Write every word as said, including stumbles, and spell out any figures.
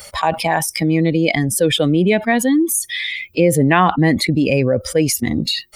podcast community and social media presence is not meant to be a replacement